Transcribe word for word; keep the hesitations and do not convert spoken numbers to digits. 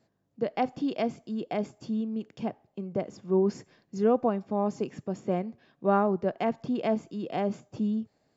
The F T S E S T Mid Cap Index rose zero point four six percent while the F T S E S T